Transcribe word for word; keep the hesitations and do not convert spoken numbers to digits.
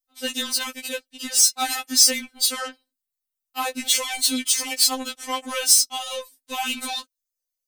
The hills are the good, yes, I have the same concern. I've been trying to track some of the progress of buying gold.